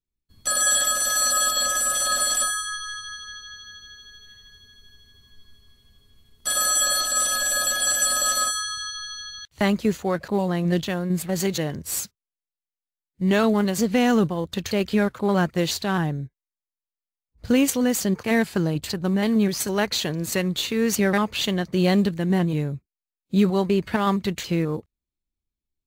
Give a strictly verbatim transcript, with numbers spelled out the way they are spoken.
Thank you for calling the Jones residence. No one is available to take your call at this time. Please listen carefully to the menu selections and choose your option at the end of the menu. You will be prompted to